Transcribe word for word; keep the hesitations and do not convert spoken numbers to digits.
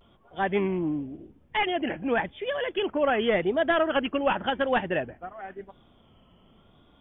غادي يعني غادي نحزنوا واحد شويه، ولكن الكره هي هذه، ما ضروري غادي يكون واحد خاسر واحد رابح.